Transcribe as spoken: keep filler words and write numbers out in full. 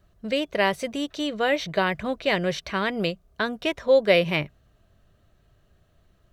वे त्रासिदी की वर्षगांठों के अनुष्ठान में अंकित हो गए हैं।